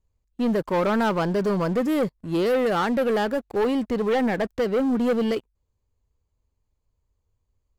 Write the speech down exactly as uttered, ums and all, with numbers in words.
இந்த கொரோனா வந்ததும் வந்தது, ஏழு ஆண்டுகளாக கோயில் திருவிழா நடத்தவே முடியவில்லை.